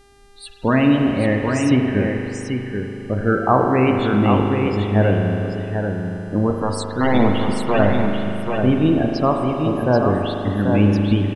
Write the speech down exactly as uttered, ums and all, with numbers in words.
sprang in the air to seek her, seek her. But her outraged mate was ahead of them, was ahead of them. And with a scream she fled, leaving a tuft of feathers in her mate's beak.